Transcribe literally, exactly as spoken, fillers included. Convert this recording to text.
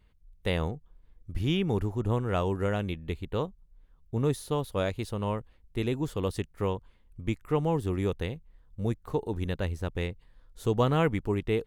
তেওঁ ভি মধুসূদন ৰাওৰ দ্বাৰা নিৰ্দ্দেশিত ঊনৈশ শ ছয়াশী চনৰ তেলেগু চলচ্চিত্ৰ বিক্ৰমৰ জৰিয়তে মুখ্য অভিনেতা হিচাপে সোবানাৰ বিপৰীতে